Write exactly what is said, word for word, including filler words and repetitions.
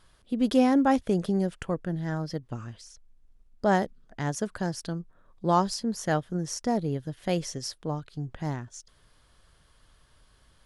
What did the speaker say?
He began by thinking of Torpenhow's advice, but, as of custom, lost himself in the study of the faces flocking past.